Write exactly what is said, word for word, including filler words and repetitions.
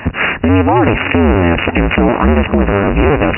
And you've already seen this, and so I'm just going to review this